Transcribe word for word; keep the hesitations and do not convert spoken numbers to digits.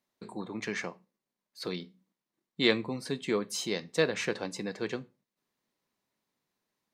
股东之手，所以艺人公司具有潜在的社团性的特征。